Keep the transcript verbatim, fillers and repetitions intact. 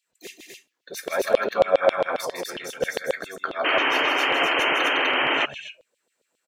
Des Weiteren aus dem Biografischen